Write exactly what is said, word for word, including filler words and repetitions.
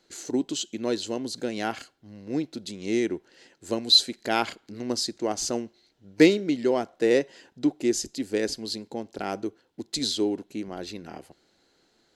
frutos e nós vamos ganhar muito dinheiro, vamos ficar numa situação bem melhor até do que se tivéssemos encontrado o tesouro que imaginavam.